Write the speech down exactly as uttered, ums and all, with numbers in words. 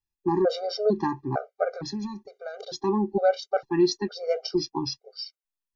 La regió és notable perquè els seus altiplans estaven coberts per feréstecs i densos boscos.